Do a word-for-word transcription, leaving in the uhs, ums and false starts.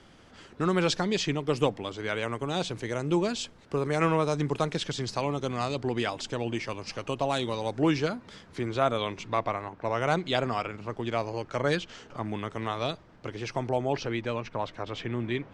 No només es canvia, sinó que es doble. És a dir, ara hi ha una canonada, se'n ficaran dues, però també hi ha una novetat important que és que s'instal·la una canonada de pluvials. Què vol dir això? Doncs que tota l'aigua de la pluja fins ara doncs, va parant al clavegueram i ara no, ara es recollirà dels carrers amb una canonada, perquè si és quan plou molt s'evita doncs, que les cases s'inundin